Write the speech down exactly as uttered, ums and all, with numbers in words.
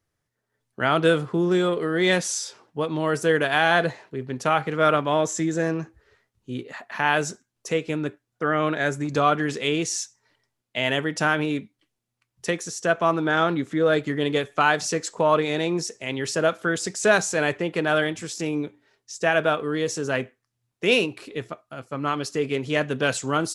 Round of Julio Urias. What more is there to add? We've been talking about him all season. He has taken the throne as the Dodgers ace. And every time he takes a step on the mound, you feel like you're going to get five, six quality innings and you're set up for success. And I think another interesting stat about Urias is I think, if if I'm not mistaken, he had the best run